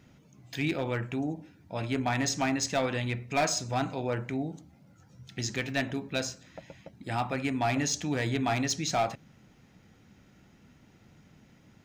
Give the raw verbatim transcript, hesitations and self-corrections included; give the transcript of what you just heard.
three over to, और ये minus minus क्या हो जाएंगे plus one over two is greater than to, plus यहाँ पर ये माइनस टू है, ये माइनस भी साथ है,